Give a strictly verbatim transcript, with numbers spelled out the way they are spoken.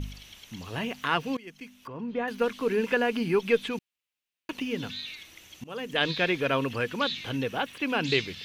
मलाई आफू यति कम ब्याज दरको ऋणका लागि योग्य छु थिएन। मलाई जानकारी गराउनु भएकोमा धन्यवाद श्रीमान डेभिड।